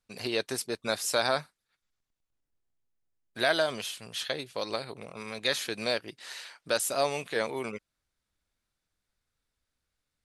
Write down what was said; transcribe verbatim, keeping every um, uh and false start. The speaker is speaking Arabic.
هي تثبت نفسها. لا لا، مش مش خايف والله، ما ما جاش في دماغي. بس اه ممكن اقول.